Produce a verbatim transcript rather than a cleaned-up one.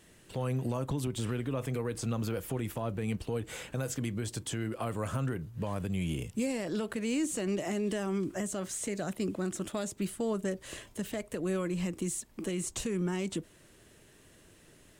employing locals, which is really good. I think I read some numbers about forty-five being employed, and that's going to be boosted to over one hundred by the new year. Yeah, look, it is. And, and um, as I've said, I think once or twice before, that the fact that we already had this, these two major